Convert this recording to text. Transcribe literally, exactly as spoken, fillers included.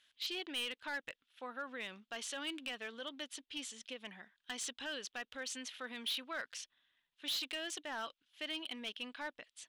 She had made a carpet for her room by sewing together little bits of pieces given her, I suppose by persons for whom she works, for she goes about fitting and making carpets.